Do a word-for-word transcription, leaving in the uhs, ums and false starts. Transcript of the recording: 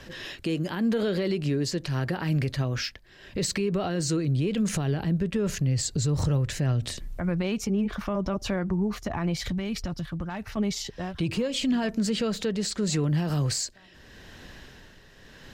gegen andere religiöse Tage eingetauscht. Es gebe also in jedem Falle ein Bedürfnis, so Grootfeld. Maar we weten in ieder geval dat er behoefte aan is geweest, dat er gebruik van is. Uh... Die Kirchen halten sich aus der Diskussion heraus.